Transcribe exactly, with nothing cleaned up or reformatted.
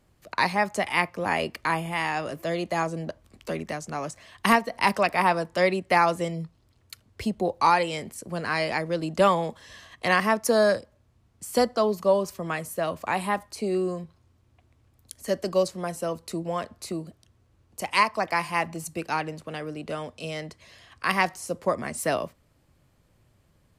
I have to act like I have a thirty thousand dollars. I have to act like I have a thirty thousand people audience when I, I really don't. And I have to set those goals for myself. I have to set the goals for myself to want to, to act like I have this big audience when I really don't. And I have to support myself.